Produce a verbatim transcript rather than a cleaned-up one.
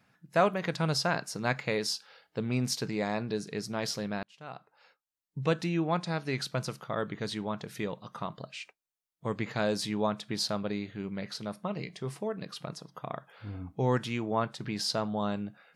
that would make a ton of sense. In that case, the means to the end is, is nicely matched up. But do you want to have the expensive car because you want to feel accomplished? Or because you want to be somebody who makes enough money to afford an expensive car? Mm. Or do you want to be someone